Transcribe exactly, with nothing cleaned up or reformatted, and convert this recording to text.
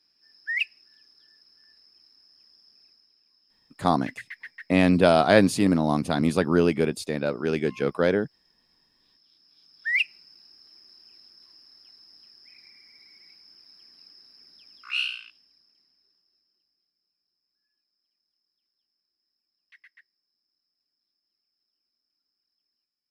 comic. And uh, I hadn't seen him in a long time. He's like really good at stand-up, really good joke writer.